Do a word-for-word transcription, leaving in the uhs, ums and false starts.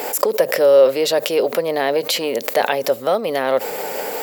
Skutok, vieš, aký je úplne najväčší, teda aj to veľmi náročné.